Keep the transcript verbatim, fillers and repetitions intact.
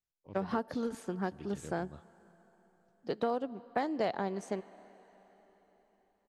O Yo, da net haklısın, gibi geliyor haklısın. bana. De- doğru. Ben de aynı senin